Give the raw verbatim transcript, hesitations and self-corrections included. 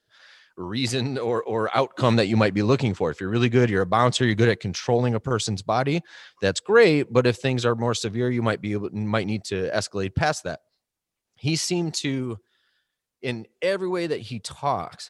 reason or, or outcome that you might be looking for. If you're really good, you're a bouncer, you're good at controlling a person's body, that's great. But if things are more severe, you might be able, might need to escalate past that. He seemed to, in every way that he talks,